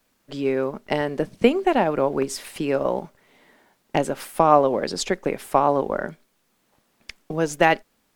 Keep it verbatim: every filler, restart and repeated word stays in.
you. And the thing that I would always feel as a follower, as a strictly a follower, was that